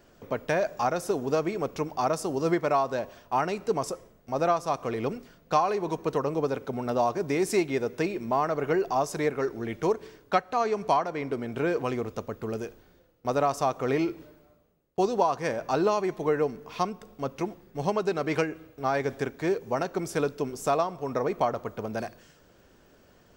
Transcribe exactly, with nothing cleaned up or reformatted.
பட்ட அரசு உதவி மற்றும் அரசு உதவி பெறாத அனைத்து மச மதராசாக்களிலும் காலை வகுப்பு தொடங்குவதற்கு முன்னதாக தேசிய கீதத்தை மாணவர்கள், ஆசிரியர்கள் உள்ளிட்டோர் கட்டாயம் பாட வேண்டும் என்று வலியுறுத்தப்பட்டுள்ளது. மதராசாக்களில் பொதுவாக அல்லாஹ்வை புகழும் ஹம்த் மற்றும் முகமது நபிகள் நாயகத்திற்கு வணக்கம் செலுத்தும் சலாம் போன்றவை பாடப்பட்டு வந்தன.